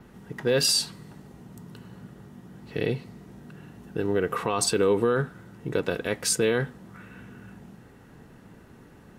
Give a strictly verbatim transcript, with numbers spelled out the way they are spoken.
like this. Okay, and then we're going to cross it over. You got that X there.